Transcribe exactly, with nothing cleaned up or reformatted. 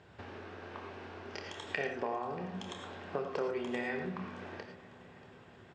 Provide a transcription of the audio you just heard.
and bond auto rename